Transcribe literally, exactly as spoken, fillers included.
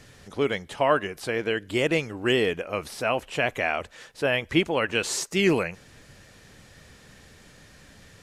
including Target, say they're getting rid of self-checkout, saying people are just stealing